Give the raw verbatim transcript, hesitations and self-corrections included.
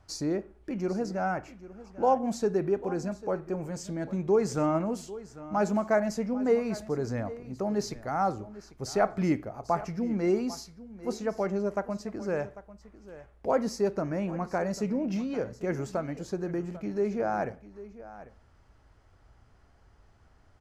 você pedir o resgate. Logo, um C D B, por exemplo, pode ter um vencimento em dois anos, mas uma carência de um mês, por exemplo. Então, nesse caso, você aplica. A partir de um mês, você já pode resgatar quando você quiser. Pode ser também uma carência de um dia, que é justamente o C D B de liquidez diária.